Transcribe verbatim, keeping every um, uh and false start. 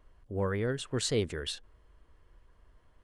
Warriors were saviors.